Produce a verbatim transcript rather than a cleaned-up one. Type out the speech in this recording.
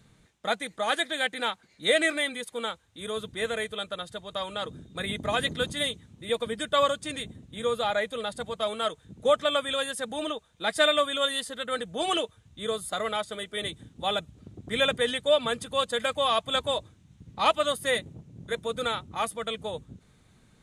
ప్రతి ప్రాజెక్టు కట్టినా ఏ నిర్ణయం తీసుకున్నా ఈ రోజు పేద రైతులంతా నష్టపోతా ఉన్నారు. మరి ఈ ప్రాజెక్టులు వచ్చినాయి, ఈ యొక్క విద్యుత్ టవర్ వచ్చింది, ఈ రోజు ఆ రైతులు నష్టపోతా ఉన్నారు. కోట్లలో విలువ చేసే భూములు, లక్షలలో విలువ చేసేటటువంటి భూములు ఈ రోజు సర్వనాశనం అయిపోయినాయి. వాళ్ళ పిల్లల పెళ్లికో, మంచికో, చెడ్డకో, అప్పులకో ఆపదొస్తే రేపు పొద్దున హాస్పిటల్కో